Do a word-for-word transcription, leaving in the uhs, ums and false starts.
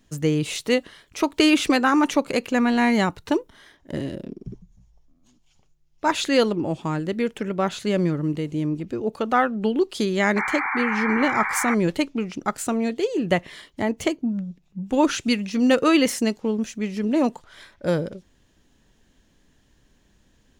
değişti. Çok değişmedi ama çok eklemeler yaptım. Ee, başlayalım o halde. Bir türlü başlayamıyorum dediğim gibi. O kadar dolu ki yani tek bir cümle aksamıyor. Tek bir cümle aksamıyor değil de yani tek boş bir cümle, öylesine kurulmuş bir cümle yok. Ee,